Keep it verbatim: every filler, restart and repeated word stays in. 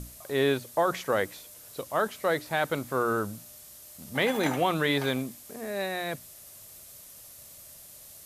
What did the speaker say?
is arc strikes. So arc strikes happen for mainly one reason, eh,